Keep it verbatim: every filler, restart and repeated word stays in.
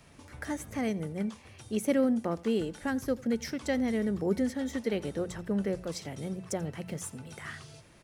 카스타레느는 이 새로운 법이 프랑스 오픈에 출전하려는 모든 선수들에게도 적용될 것이라는 입장을 밝혔습니다.